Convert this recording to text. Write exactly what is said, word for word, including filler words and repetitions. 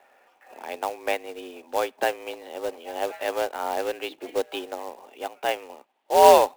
I now man already. Boy time means haven't you haven't haven't uh, haven't reached puberty now. Young time. Oh.